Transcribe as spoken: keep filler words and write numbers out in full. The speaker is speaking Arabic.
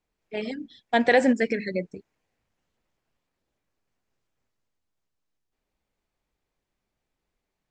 فاهم؟ فانت لازم تذاكر الحاجات دي.